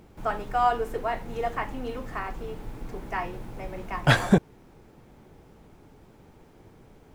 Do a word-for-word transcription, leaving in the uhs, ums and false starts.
ตอนนี้ก็รู้สึกว่าดีแล้วค่ะที่มีลูกค้าที่ถูกใจในบริการ